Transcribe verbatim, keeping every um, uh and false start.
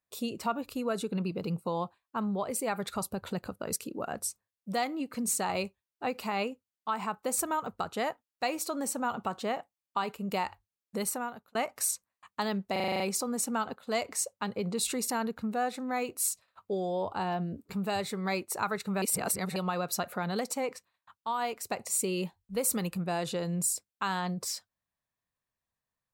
key type of keywords you're going to be bidding for, and what is the average cost per click of those keywords. Then you can say, okay, I have this amount of budget. Based on this amount of budget, I can get this amount of clicks. And then based on this amount of clicks and industry standard conversion rates or um, conversion rates, average conversion rates on my website for analytics, I expect to see this many conversions and